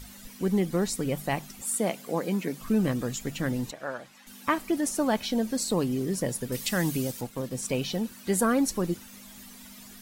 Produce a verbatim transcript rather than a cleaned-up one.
wouldn't adversely affect sick or injured crew members returning to Earth. After the selection of the Soyuz as the return vehicle for the station, designs for the